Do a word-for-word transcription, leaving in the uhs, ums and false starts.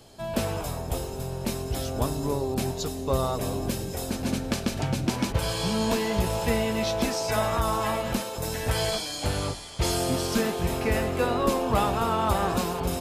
Just one road to follow. When you finished your song, you simply can't go wrong.